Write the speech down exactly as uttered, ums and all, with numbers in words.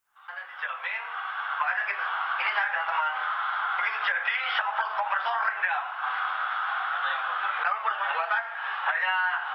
Ada dijamin, makanya kita, ini saya dan teman begitu jadi semprot kompresor rendam. Kalau proses pembuatan hanya